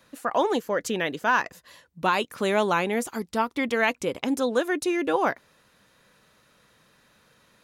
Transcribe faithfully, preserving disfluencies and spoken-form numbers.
for only fourteen ninety-five. Byte clear aligners are doctor-directed and delivered to your door.